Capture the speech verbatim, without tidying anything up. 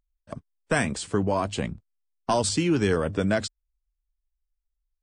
Thanks for watching. I'll see you there at the next